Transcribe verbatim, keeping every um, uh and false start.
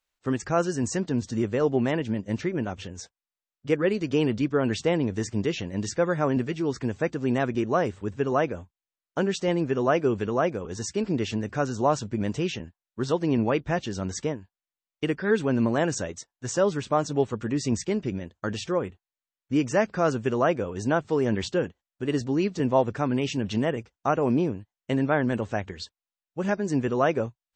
from its causes and symptoms to the available management and treatment options. Get ready to gain a deeper understanding of this condition and discover how individuals can effectively navigate life with vitiligo. Understanding vitiligo. Vitiligo is a skin condition that causes loss of pigmentation, resulting in white patches on the skin. It occurs when the melanocytes, the cells responsible for producing skin pigment, are destroyed. The exact cause of vitiligo is not fully understood, but it is believed to involve a combination of genetic, autoimmune, and environmental factors. What happens in vitiligo?